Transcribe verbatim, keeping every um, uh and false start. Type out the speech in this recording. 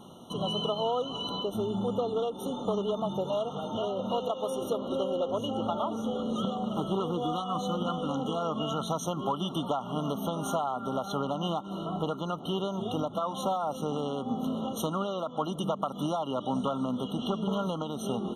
Si nosotros hoy, que se discute el Brexit, podríamos tener eh, otra posición desde lo político, ¿no? Aquí los veteranos hoy han planteado que ellos hacen política en defensa de la soberanía, pero que no quieren que la causa se, se anule de la política partidaria puntualmente. ¿Qué, qué opinión le merece?